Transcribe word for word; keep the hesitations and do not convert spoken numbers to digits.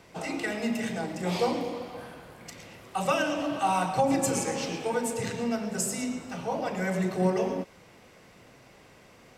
כי אני תכננתי אותו, אבל הקובץ הזה, שהוא קובץ תכנון הנדסי טהור, אני אוהב לקרוא לו,